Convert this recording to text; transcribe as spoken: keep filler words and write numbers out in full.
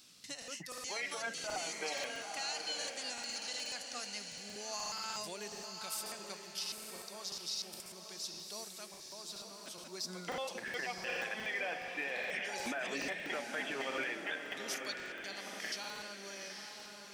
Tutto voi come state? Carla della Valigia di cartone. Wow. Volete un caffè, un cappuccino, qualcosa? Possiamo fare un pezzo di torta, qualcosa? No, sono due spaghetti. Oh, caffè, grazie. Beh, un caffè ci vuole. Due spaghetti alla manciana, due